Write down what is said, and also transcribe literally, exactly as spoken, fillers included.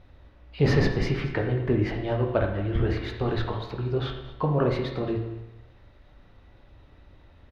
Es específicamente diseñado para medir resistores construidos como resistores